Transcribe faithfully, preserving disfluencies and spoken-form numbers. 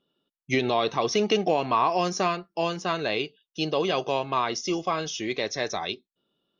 原來頭先經過馬鞍山安山里，見到有個賣燒番薯嘅車仔